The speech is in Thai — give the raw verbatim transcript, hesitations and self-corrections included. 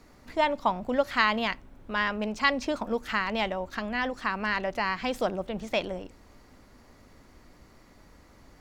เพื่อนของคุณลูกค้าเนี่ยมาเมนชั่นชื่อของลูกค้าเนี่ยเดี๋ยวครั้งหน้าลูกค้ามาเราจะให้ส่วนลดเป็นพิเศษเลย